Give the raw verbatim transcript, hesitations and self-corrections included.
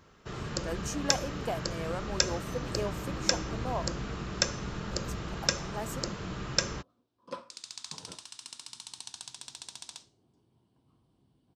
Don't you let him get near him, or you'll fin he'll finish up the lot. It's a pleasant.